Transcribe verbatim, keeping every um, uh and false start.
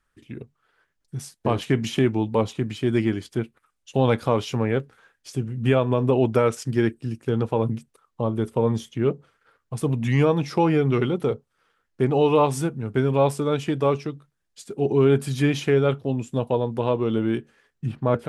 bekliyor. Evet. Başka bir şey bul, başka bir şey de geliştir. Sonra karşıma gel. İşte bir bir yandan da o dersin gerekliliklerini falan git hallet falan istiyor. Aslında bu dünyanın çoğu yerinde öyle de beni o rahatsız etmiyor. Beni rahatsız eden şey daha çok işte o öğreteceği şeyler konusunda falan daha böyle bir ihmalkar